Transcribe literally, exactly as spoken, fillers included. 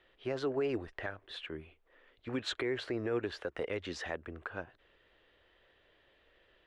He has a way with tapestry. You would scarcely notice that the edges had been cut.